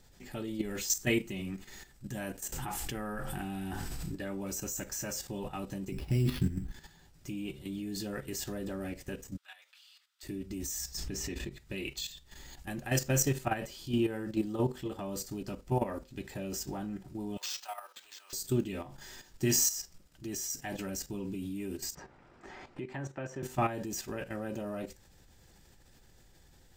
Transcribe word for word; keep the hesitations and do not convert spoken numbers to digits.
you're stating that after uh, there was a successful authentication, the user is redirected back to this specific page. And I specified here the localhost with a port, because when we will start Visual Studio, this, this address will be used. You can specify this re redirect